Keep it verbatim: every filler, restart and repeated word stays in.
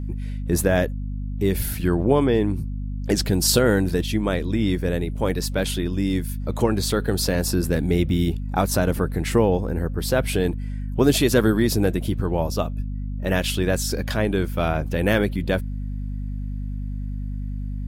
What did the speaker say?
is that if your woman is concerned that you might leave at any point, especially leave according to circumstances that may be outside of her control and her perception, well, then she has every reason then to keep her walls up. And actually, that's a kind of uh, dynamic you definitely